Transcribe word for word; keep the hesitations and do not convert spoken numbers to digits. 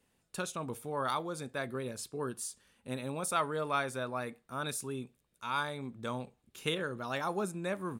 touched on before, I wasn't that great at sports. And, and once I realized that, like, honestly, I don't care about, like, I was never